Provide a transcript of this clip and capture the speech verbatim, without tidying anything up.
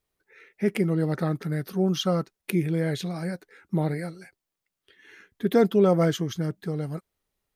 Hekin olivat antaneet runsaat kihleäislahjat Marialle. Tytön tulevaisuus näytti olevan